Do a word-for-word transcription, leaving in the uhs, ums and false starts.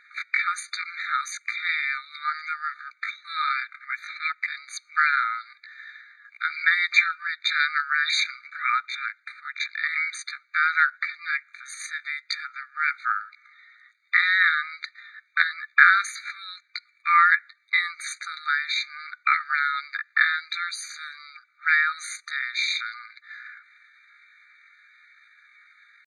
The Custom House K along the River Clyde with Hawkins Brown, a major regeneration project which aims to better connect the city to the river, and an asphalt art installation around Anderson Rail Station.